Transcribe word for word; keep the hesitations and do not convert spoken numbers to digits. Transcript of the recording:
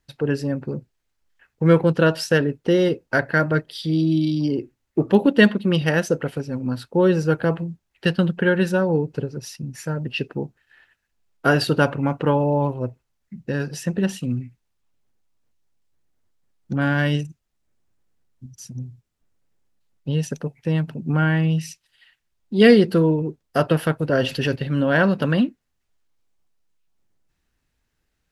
por exemplo. O meu contrato C L T acaba que o pouco tempo que me resta para fazer algumas coisas, eu acabo tentando priorizar outras, assim, sabe? Tipo, a estudar para uma prova, é sempre assim. Mas, assim, isso é pouco tempo. Mas, e aí, tu, a tua faculdade, tu já terminou ela também?